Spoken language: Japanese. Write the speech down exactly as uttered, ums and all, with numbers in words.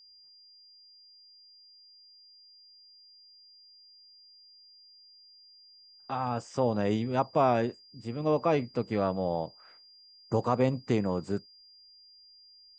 ああ、そうね。やっぱ自分が若い時はもう、ドカベンっていうのをずっ